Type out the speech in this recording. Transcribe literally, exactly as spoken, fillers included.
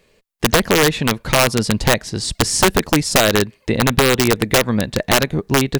The Declaration of Causes in Texas specifically cited the inability of the government to adequately de-